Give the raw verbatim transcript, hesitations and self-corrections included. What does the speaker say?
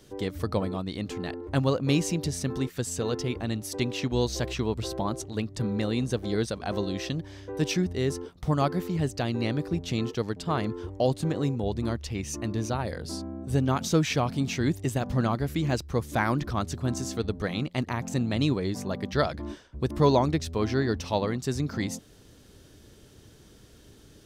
give for going on the internet. And while it may seem to simply facilitate an instinctual sexual response linked to millions of years of evolution, the truth is, pornography has dynamically changed over time, ultimately molding our tastes and desires. The not-so-shocking truth is that pornography has profound consequences for the brain and acts in many ways like a drug. With prolonged exposure, your tolerance is increased,